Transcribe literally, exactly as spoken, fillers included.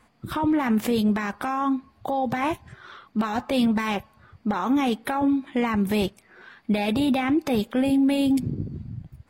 Không làm phiền bà con, cô bác, bỏ tiền bạc, bỏ ngày công làm việc để đi đám tiệc liên miên.